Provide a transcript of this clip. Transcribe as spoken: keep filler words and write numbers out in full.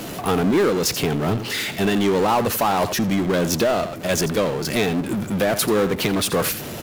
on a mirrorless camera, and then you allow the file to be rezzed up as it goes. And that's where the Camera Store